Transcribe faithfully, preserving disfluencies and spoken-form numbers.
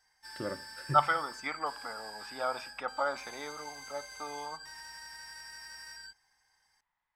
Claro. Está feo decirlo, pero sí, ahora sí que apaga el cerebro un rato.